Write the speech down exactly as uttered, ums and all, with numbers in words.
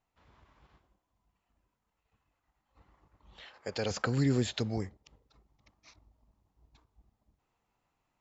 это расковыривать с тобой